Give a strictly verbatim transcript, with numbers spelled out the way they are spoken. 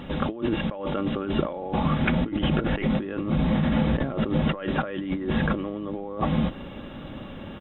großes baut, dann soll es auch wirklich perfekt werden. Ja, also zweiteiliges Kanonenrohr.